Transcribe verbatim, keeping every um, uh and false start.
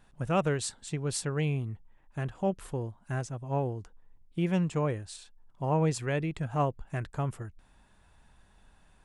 With others she was serene and hopeful as of old, even joyous, always ready to help and comfort.